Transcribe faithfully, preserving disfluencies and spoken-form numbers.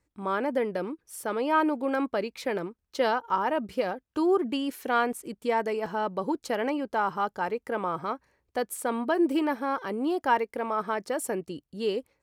मानदण्डं, समयानुगुणं परीक्षणं च आरभ्य टूर् डी फ्रान्स् इत्यादयः बहु चरणयुताः कार्यक्रमाः, तत्सम्बन्धिनः अन्ये कार्यक्रमाः च सन्ति, ये